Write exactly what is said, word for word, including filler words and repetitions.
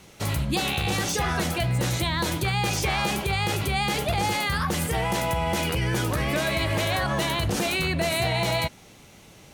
Yeah, don't forget to shout. Yeah, yeah, yeah, yeah, yeah. Say you will. Throw your hair back, baby.